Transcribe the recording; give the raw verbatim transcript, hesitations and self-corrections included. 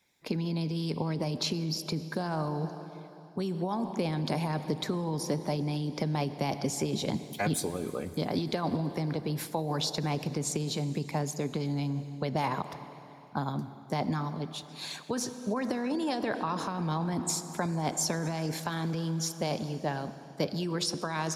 community or they choose to go, we want them to have the tools that they need to make that decision. Absolutely. You, yeah, you don't want them to be forced to make a decision because they're doing without um, that knowledge. Was were there any other aha moments from that survey findings that you go that you were surprised